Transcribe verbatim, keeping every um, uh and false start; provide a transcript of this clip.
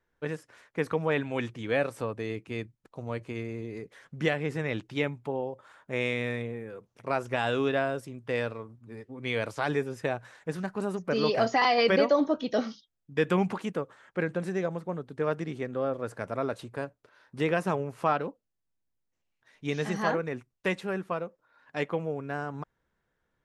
Pues es que es como el multiverso, de que como de que viajes en el tiempo, eh, rasgaduras inter eh, universales, o sea, es una cosa súper Sí, o loca. sea, de, de todo Pero un poquito. de todo un poquito. Pero entonces, digamos, cuando tú te vas dirigiendo a rescatar a la chica, llegas a un faro y en ese faro, Ajá. en el techo del faro, hay como una